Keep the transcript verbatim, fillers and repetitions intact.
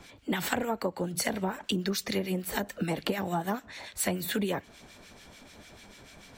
Nafarroako kontserba industriarentzat merkeagoa da zainzuriak